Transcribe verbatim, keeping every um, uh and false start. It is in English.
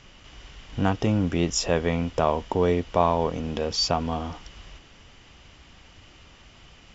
nothing beats having Tau Kwa Pau in the summer